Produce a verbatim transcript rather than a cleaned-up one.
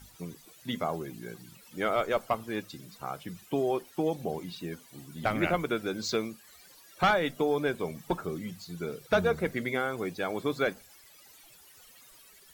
嗯，立法委员，你要要要帮这些警察去多多谋一些福利，因为他们的人生太多那种不可预知的，大家可以平平安安回家。我说实在，